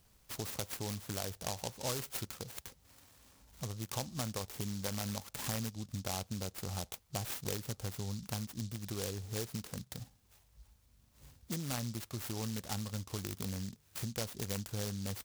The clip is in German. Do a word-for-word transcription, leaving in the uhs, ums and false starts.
Frustration vielleicht auch auf euch zutrifft. Aber wie kommt man dorthin, wenn man noch keine guten Daten dazu hat, was welcher Person ganz individuell helfen könnte? In meinen Diskussionen mit anderen KollegInnen sind das eventuell